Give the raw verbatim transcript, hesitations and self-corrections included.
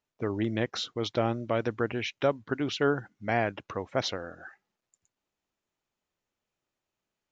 The remix was done by the British dub producer Mad Professor.